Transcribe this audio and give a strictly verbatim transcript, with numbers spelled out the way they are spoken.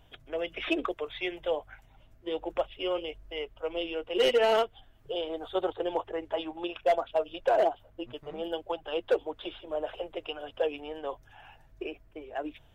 noventa y cinco por ciento de ocupación este, promedio hotelera. Eh, nosotros tenemos treinta y un mil camas habilitadas, así que teniendo en cuenta esto, es muchísima la gente que nos está viniendo este, a visitar.